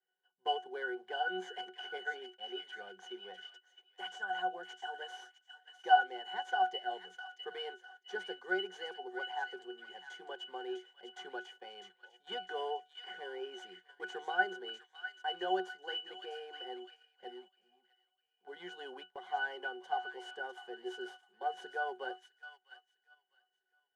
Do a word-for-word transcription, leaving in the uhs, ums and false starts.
both wearing guns and carrying any drugs he wished. That's not how it works, Elvis. God, man, hats off to Elvis for being just a great example of what happens when you have too much money and too much fame. You go crazy. Which reminds me, I know it's late in the game and, and we're usually a week behind on topical stuff, and this is months ago, but